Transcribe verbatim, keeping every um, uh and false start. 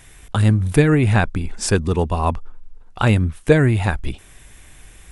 "I am very happy," said little Bob. "I am very happy."